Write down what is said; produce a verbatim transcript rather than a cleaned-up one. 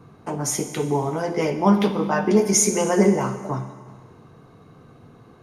È un assetto buono ed è molto probabile che si beva dell'acqua.